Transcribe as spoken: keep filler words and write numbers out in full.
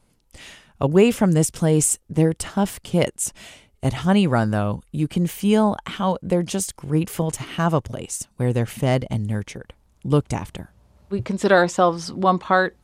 Away from this place, they're tough kids. At Honey Run, though, you can feel how they're just grateful to have a place where they're fed and nurtured, looked after. We consider ourselves one part